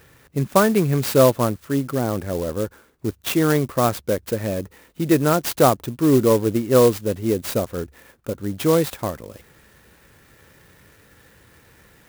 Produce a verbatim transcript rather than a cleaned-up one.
In finding himself on free ground, however, with cheering prospects ahead, he did not stop to brood over the ills that he had suffered, but rejoiced heartily.